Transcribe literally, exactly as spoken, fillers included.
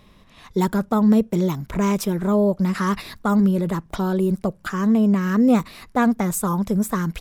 แล้วก็ต้องไม่เป็นแหล่งแพร่เชื้อโรคนะคะต้องมีระดับคลอรีนตกค้างในน้ำเนี่ยตั้งแต่ สองถึงสาม